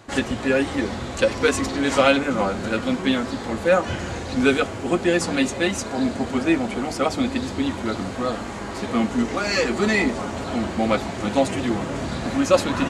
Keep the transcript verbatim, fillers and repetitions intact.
Katy Perry, euh, qui n'arrive pas à s'exprimer par elle-même, elle a besoin de payer un type pour le faire, qui nous avait repéré sur MySpace pour nous proposer éventuellement savoir si on était disponible. Là, comme quoi, c'est pas non plus, ouais, venez. Bon, bon bref, on était en studio. Hein. On voulait savoir si on était